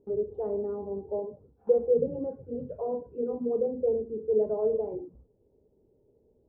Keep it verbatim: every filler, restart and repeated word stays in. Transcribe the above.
China, Hong Kong, they're sailing in a fleet of you know more than ten people at all times.